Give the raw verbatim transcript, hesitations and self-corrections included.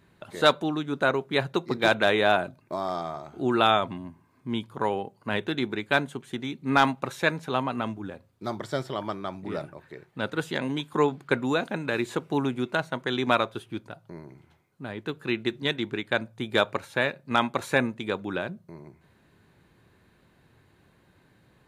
Okay. sepuluh juta rupiah tuh pegadaian, itu, ah. ulam, mikro. Nah itu diberikan subsidi enam persen selama enam bulan. enam persen selama enam bulan, ya. Oke. Okay. Nah terus yang mikro kedua kan dari sepuluh juta sampai lima ratus juta. Hmm. Nah itu kreditnya diberikan tiga persen, enam persen tiga bulan. Hmm.